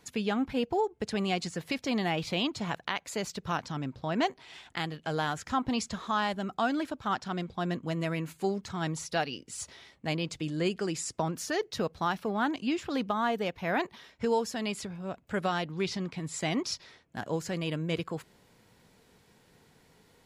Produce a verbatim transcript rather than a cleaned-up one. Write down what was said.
for young people between the ages of fifteen and eighteen to have access to part-time employment, and it allows companies to hire them only for part-time employment when they're in full-time studies. They need to be legally sponsored to apply for one, usually by their parent, who also needs to provide written consent. They also need a medical